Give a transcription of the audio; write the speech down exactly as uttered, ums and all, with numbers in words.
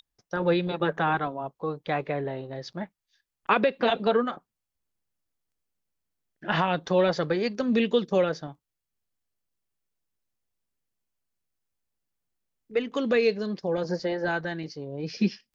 तो वही मैं बता रहा हूँ आपको क्या क्या लगेगा इसमें। आप एक काम करो ना। हाँ थोड़ा सा भाई, एकदम बिल्कुल थोड़ा सा। बिल्कुल भाई एकदम थोड़ा सा चाहिए, ज्यादा नहीं चाहिए भाई।